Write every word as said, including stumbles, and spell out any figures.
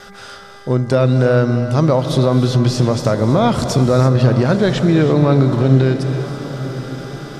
Und dann ähm, haben wir auch zusammen ein bisschen, ein bisschen was da gemacht. Und dann habe ich ja die Handwerksschmiede irgendwann gegründet.